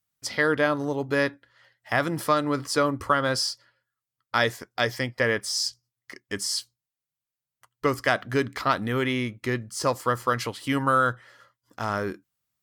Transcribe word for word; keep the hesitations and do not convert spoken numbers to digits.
its hair down a little bit, having fun with its own premise. I th- I think that it's it's both got good continuity, good self-referential humor, uh,